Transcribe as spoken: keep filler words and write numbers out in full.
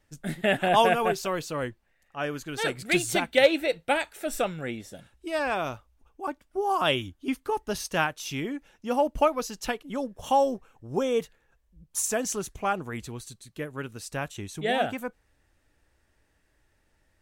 Oh, no, wait, sorry, sorry. I was going to no, say... Rita Zack... gave it back for some reason. Yeah. What? Why? You've got the statue. Your whole point was to take... Your whole weird, senseless plan, Rita, was to, to get rid of the statue. So yeah. why give it...